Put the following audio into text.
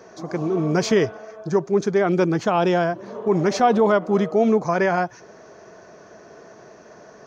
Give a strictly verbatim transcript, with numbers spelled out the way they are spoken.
नशे जो पुंछ के अंदर नशा आ रहा है, वो नशा जो है पूरी कौम नूं खा रहा है।